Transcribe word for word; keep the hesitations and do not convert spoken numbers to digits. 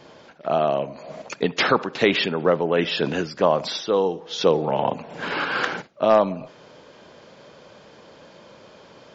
um, interpretation of Revelation has gone so, so wrong. Um,